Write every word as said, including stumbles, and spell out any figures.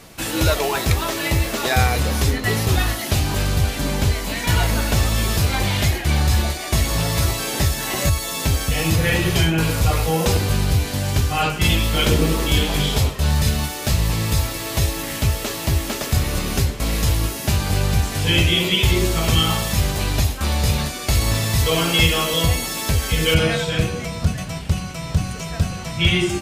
Another one. Yeah, this is, this is. Encouragement and support. Hati Kaluru Kiyoshi. Sejini sama Tony Novo introduction. He is